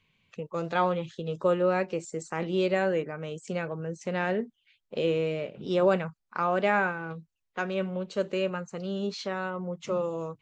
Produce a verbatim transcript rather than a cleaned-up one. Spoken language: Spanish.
que encontraba una ginecóloga que se saliera de la medicina convencional. Eh, y bueno, ahora también mucho té de manzanilla, mucho